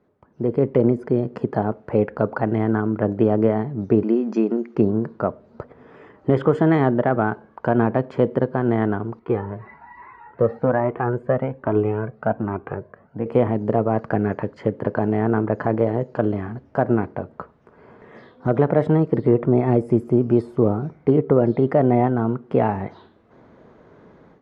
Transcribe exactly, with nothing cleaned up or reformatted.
देखिए टेनिस के खिताब फेड कप का नया नाम रख दिया गया है Billie Jean King cup. Next question है हैदराबाद कर्नाटक क्षेत्र का नया नाम क्या है? दोस्तों राइट आंसर है कल्याण कर्नाटक। देखिए हैदराबाद कर्नाटक क्षेत्र का नया नाम रखा गया है कल्याण कर्नाटक। अगला प्रश्न है क्रिकेट में आईसीसी विश्व टी ट्वेंटी का नया नाम क्या है?